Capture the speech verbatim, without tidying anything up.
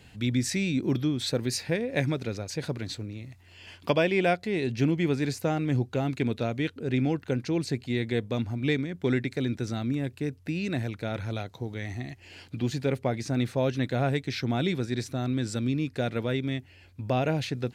BBC Urdu service है। अहमद रज़ा से खबरें सुनिए। कबायली इलाके जनूबी वज़ीरिस्तान में हुक्काम के मुताबिक रिमोट कंट्रोल से किए गए बम हमले में पॉलिटिकल इंतज़ामिया के तीन अहलकार हलाक हो गए हैं। दूसरी तरफ पाकिस्तानी फ़ौज ने कहा है कि शुमाली वज़ीरिस्तान में ज़मीनी कार्रवाई में बारह शिद्दत